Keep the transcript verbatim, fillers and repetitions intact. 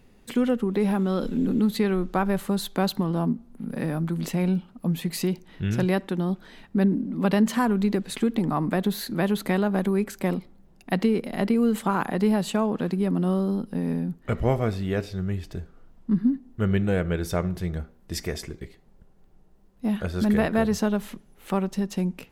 Slutter du det her med, nu, nu siger du bare ved at få spørgsmålet om, øh, om du vil tale om succes, mm. så lærte du noget. Men hvordan tager du de der beslutninger om, hvad du, hvad du skal og hvad du ikke skal? Er det, er det ud fra, er det her sjovt, og det giver mig noget? Øh... Jeg prøver faktisk at sige ja til det meste. Mm-hmm. Men mindre jeg med det samme tænker, det skal jeg slet ikke. Ja, altså, men hvad, hvad er det så, der får dig til at tænke,